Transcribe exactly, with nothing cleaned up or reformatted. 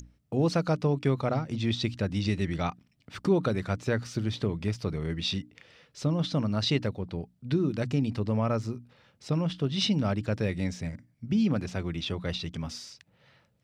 大阪東京から移住してきた ディージェー デビが福岡で活躍する人をゲストでお呼びし、その人の成し得たこと Do だけにとどまらず、その人自身の在り方や源泉 B まで探り紹介していきます。